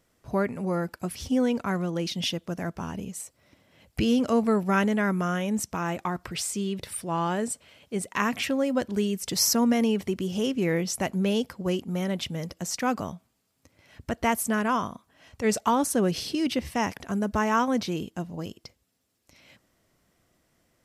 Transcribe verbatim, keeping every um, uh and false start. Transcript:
important work of healing our relationship with our bodies. Being overrun in our minds by our perceived flaws is actually what leads to so many of the behaviors that make weight management a struggle. But that's not all. There's also a huge effect on the biology of weight.